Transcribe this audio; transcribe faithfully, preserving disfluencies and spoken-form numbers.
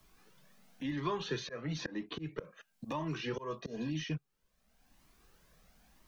Il vend ses services à l'équipe Banque Girolotterie.